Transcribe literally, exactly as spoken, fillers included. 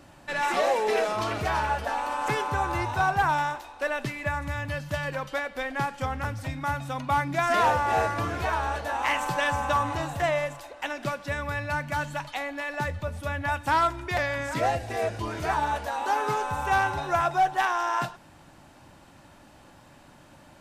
Sintonítala, te la tiran en estéreo, Pepe, Nacho, Nancy, Manson, Bangala. Estés donde estés, en el coche o en la casa, en el iPod suena también. Siete pulgadas. The Roots and Rubber Dub.